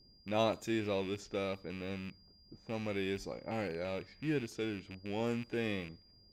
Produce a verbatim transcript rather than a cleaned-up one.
Nazis, all this stuff, and then somebody is like, all right, Alex, if you had to say there's one thing